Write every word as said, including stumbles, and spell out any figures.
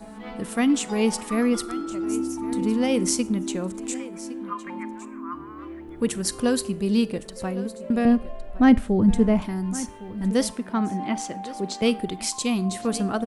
The French raised various pretexts to delay the signature of the treaty, which was closely beleaguered by Luxembourg, might fall into their hands, and thus become an asset which they could exchange for some other